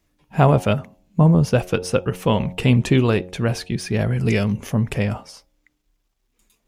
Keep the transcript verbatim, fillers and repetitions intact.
However, Momo's efforts at reform came too late to rescue Sierra Leone from chaos.